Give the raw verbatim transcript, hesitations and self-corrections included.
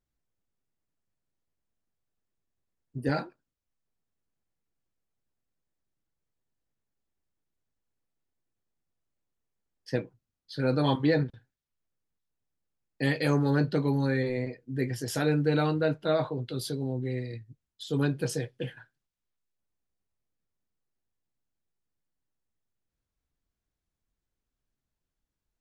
¿Ya? Se, se lo toman bien. Es, es un momento como de, de que se salen de la onda del trabajo, entonces como que su mente se despeja.